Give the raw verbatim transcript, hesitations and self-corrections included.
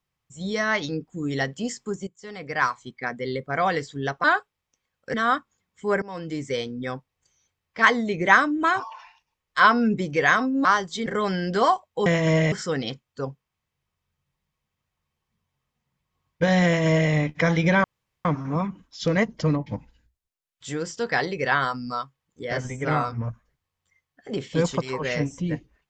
Poesia in cui la disposizione grafica delle parole sulla pagina forma un disegno. Calligramma, ambigramma, pagina, rondò o Eh, sonetto. beh, calligramma? Sonetto no. Giusto, calligramma. Yes. Calligramma. Poi ho Difficili fatto lo queste. scientifico.